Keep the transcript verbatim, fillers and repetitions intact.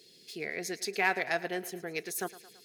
here? Is it to gather evidence and bring it to some